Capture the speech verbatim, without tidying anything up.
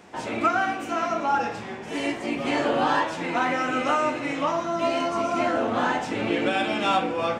She burns a lot of juice. fifty kilowatt tree. I got a lovely lawn. fifty kilowatt tree. You better not walk.